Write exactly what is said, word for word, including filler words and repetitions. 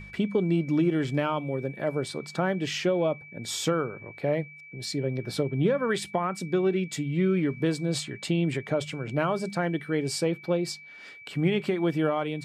People need leaders now more than ever, so it's time to show up and serve, okay? Let me see if I can get this open. You have a responsibility to you, your business, your teams, your customers. Now is the time to create a safe place, communicate with your audience,